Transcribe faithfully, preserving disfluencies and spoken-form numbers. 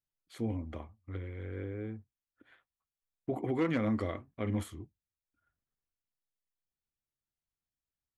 そうなんだ。へえ。ほ、他には何かあります？